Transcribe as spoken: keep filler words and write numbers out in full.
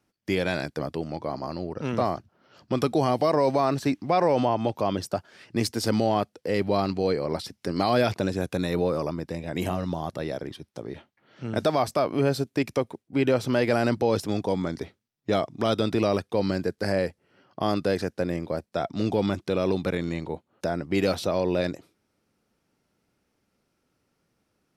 tiedän, että mä tuun mokaamaan uudestaan. Mm. Mutta kunhan varo vaan, varomaan mokaamista, niin sitten se moat ei vaan voi olla sitten, mä ajattelin, että ne ei voi olla mitenkään ihan maata järisyttäviä. Mm. Että vasta yhdessä TikTok-videossa meikäläinen poisti mun kommentti ja laitoin tilalle kommentti, että hei, anteeksi, että, niinku, että mun kommentti oli alun perin niinku tämän videossa olleen